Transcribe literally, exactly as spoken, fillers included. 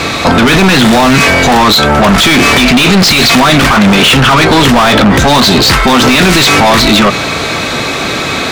The rhythm is one, pause, one, two. You can even see its wind-up animation, how it goes wide and pauses. Towards the end of this pause is your